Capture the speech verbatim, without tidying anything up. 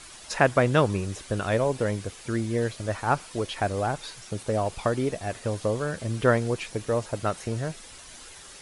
had by no means been idle during the three years and a half which had elapsed since they all partied at Hillsover, and during which the girls had not seen her.